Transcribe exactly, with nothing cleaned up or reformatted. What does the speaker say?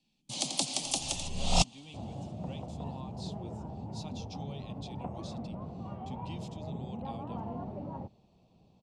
doing with grateful hearts, with such joy and generosity, to give to the Lord out of